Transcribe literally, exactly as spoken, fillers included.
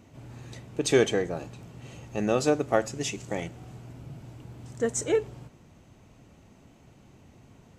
Pituitary gland. And those are the parts of the sheep brain. That's it.